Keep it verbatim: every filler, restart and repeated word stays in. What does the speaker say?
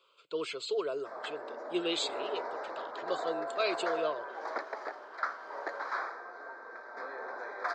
都是肃然冷峻的，因为谁也不知道他们很快就要